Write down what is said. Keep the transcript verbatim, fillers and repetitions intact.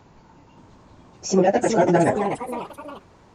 Симулятор прыжка на